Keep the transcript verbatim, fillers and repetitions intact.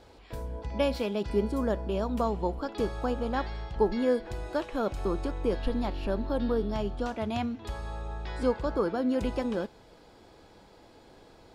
Đây sẽ là chuyến du lịch để ông bầu Vũ Khắc Tiệp quay vlog cũng như kết hợp tổ chức tiệc sinh nhật sớm hơn mười ngày cho đàn em. Dù có tuổi bao nhiêu đi chăng nữa